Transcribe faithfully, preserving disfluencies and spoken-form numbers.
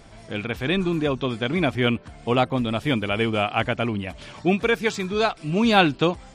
el referéndum de autodeterminación o la condonación de la deuda a Cataluña. Un precio sin duda muy alto